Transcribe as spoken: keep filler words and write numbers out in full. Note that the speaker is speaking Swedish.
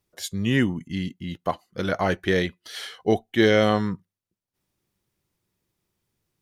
new i I P A eller I P A. Och eh,